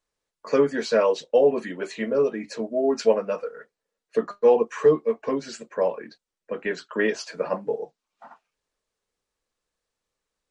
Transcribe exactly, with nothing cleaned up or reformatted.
Clothe yourselves, all of you, with humility towards one another, for God appro- opposes the proud, but gives grace to the humble.